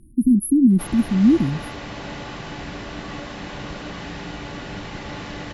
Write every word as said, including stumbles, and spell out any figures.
If I'd seen your special meetings.